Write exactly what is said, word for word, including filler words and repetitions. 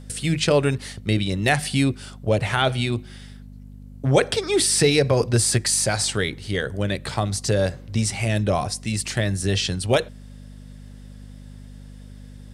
a few children, maybe a nephew, what have you. What can you say about the success rate here when it comes to these handoffs, these transitions? What